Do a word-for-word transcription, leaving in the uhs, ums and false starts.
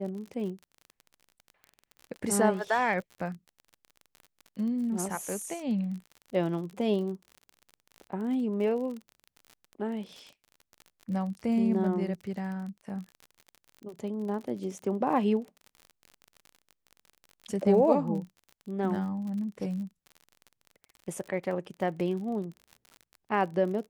Eu não tenho. Eu precisava Ai. da harpa. Hum, Nossa. Sapo eu tenho. Eu não tenho. Ai, o meu... Ai. Não tenho não. Bandeira pirata. Não tem nada disso. Tem um barril. Você tem um gorro? Não. Não, eu não tenho. Essa cartela aqui tá bem ruim. Ah, dama eu